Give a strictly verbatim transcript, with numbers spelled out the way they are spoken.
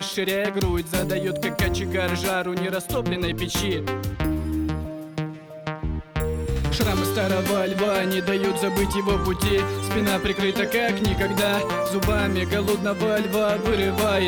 Ширяя грудь, задает как очагар жару нерастопленной печи. Шрамы старого льва не дают забыть его пути. Спина прикрыта как никогда, зубами голодного льва вырывает